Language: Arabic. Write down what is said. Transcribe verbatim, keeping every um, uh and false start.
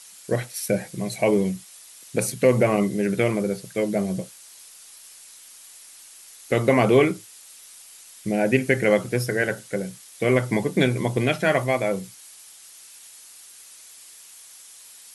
رحت الساحل مع اصحابي برضه. بس بتوع الجامعه مش بتوع المدرسه، بتوع الجامعه بقى. بتوع الجامعه دول، ما دي الفكره بقى، كنت لسه جاي لك الكلام. تقول لك ما كنت ما كناش نعرف بعض قوي.